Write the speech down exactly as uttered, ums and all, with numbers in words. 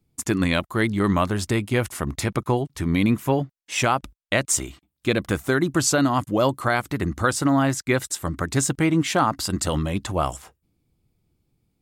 Instantly upgrade your Mother's Day gift from typical to meaningful? Shop Etsy. Get up to thirty percent off well-crafted and personalized gifts from participating shops until May twelfth.